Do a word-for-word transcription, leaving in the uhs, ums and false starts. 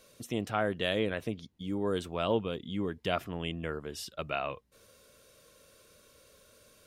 the entire day, and I think you were as well, but you were definitely nervous about